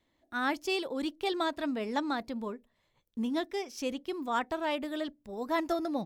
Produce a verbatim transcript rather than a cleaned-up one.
ആഴ്ചയിൽ ഒരിക്കൽ മാത്രം വെള്ളം മാറ്റുമ്പോൾ നിങ്ങൾക്ക് ശരിക്കും വാട്ടർ റൈഡുകളിൽ പോകാൻ തോന്നുമോ?